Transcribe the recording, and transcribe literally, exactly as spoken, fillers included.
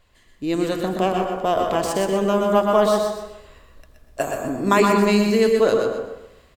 Íamos então para, para, para a serra, andávamos lá quase mais de meio dia